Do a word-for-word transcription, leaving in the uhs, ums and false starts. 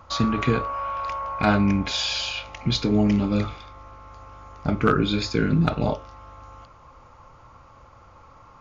Syndicate and Mister One Another and Brit Resistor and that lot.